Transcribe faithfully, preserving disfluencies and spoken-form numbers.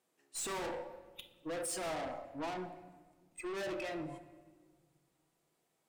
So let's uh, run through it again.